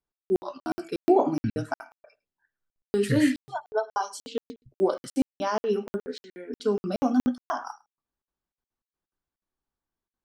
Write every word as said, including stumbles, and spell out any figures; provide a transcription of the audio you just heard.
我们给我们一个反馈。对，所以这样的话，其实我的心理压力或者是就没有那么大了。